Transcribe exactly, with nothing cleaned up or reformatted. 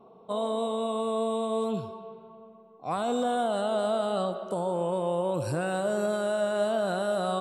على طه